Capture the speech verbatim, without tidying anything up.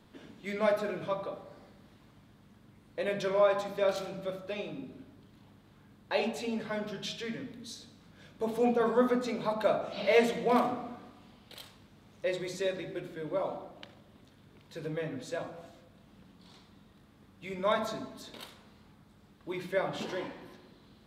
united in haka. And in July two thousand fifteen, eighteen hundred students performed a riveting haka as one, as we sadly bid farewell to the man himself. United, we found strength.